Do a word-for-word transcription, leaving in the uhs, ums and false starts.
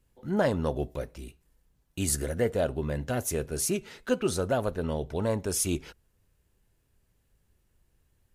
най-много пъти. Изградете аргументацията си, като задавате на опонента си